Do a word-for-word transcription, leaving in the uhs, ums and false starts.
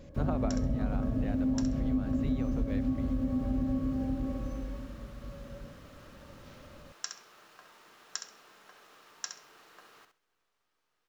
No, but yeah lah, they are the more free one. Singing also very free.